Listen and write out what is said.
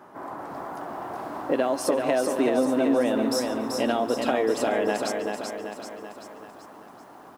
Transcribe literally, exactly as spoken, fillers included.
It also it has also the has aluminum rims, rims, and all the tires are in X.